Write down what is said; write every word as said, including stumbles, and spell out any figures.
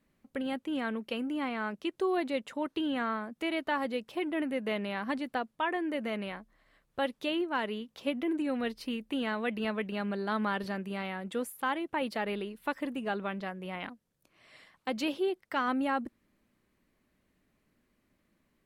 ਆਪਣੀਆਂ ਧੀਆਂ ਨੂੰ ਕਹਿੰਦੀਆਂ ਆ ਕਿ ਤੂੰ ਅਜੇ ਛੋਟੀ ਆ, ਤੇਰੇ ਤਾਂ ਹਜੇ ਖੇਡਣ ਦੇ ਦਿਨ ਆ, ਹਜੇ ਤਾਂ ਪੜ੍ਹਨ ਦੇ ਦਿਨ ਆ। ਪਰ ਕਈ ਵਾਰੀ ਖੇਡਣ ਦੀ ਉਮਰ 'ਚ ਹੀ ਧੀਆਂ ਵੱਡੀਆਂ ਵੱਡੀਆਂ ਮੱਲਾਂ ਮਾਰ ਜਾਂਦੀਆਂ ਆ, ਜੋ ਸਾਰੇ ਭਾਈਚਾਰੇ ਲਈ ਫਖਰ ਦੀ ਗੱਲ ਬਣ ਜਾਂਦੀਆਂ ਆ। ਅਜਿਹੀ ਇੱਕ ਕਾਮਯਾਬ